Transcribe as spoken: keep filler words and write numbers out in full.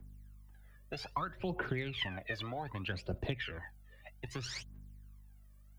This artful creation is more than just a picture. It's a